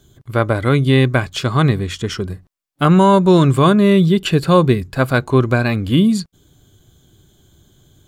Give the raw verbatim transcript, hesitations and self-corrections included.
و برای بچه ها نوشته شده. اما به عنوان یک کتاب تفکر برانگیز